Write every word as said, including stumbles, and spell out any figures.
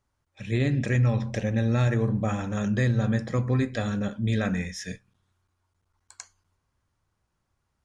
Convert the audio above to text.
Rientra inoltre nell'area urbana della metropolitana milanese.